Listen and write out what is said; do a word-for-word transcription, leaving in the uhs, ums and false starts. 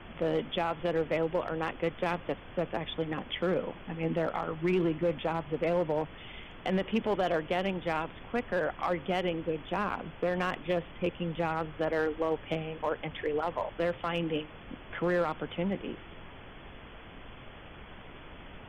the jobs that are available are not good jobs. That's, that's actually not true. I mean, there are really good jobs available, and the people that are getting jobs quicker are getting good jobs. They're not just taking jobs that are low-paying or entry-level. They're finding career opportunities.